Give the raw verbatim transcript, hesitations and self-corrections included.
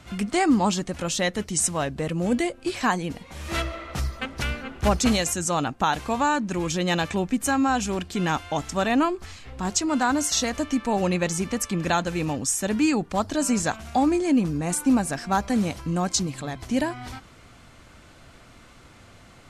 Gde možete prošetati svoje bermude i haljine? Počinje sezona parkova, druženja na klupicama, žurki na otvorenom, pa ćemo danas šetati po univerzitetskim gradovima u Srbiji u potrazi za omiljenim mestima za hvatanje noćnih leptira